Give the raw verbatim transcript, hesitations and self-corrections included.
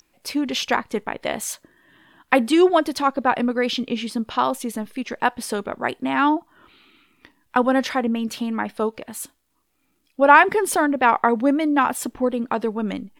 too distracted by this. I do want to talk about immigration issues and policies in a future episode, but right now, I want to try to maintain my focus. What I'm concerned about are women not supporting other women.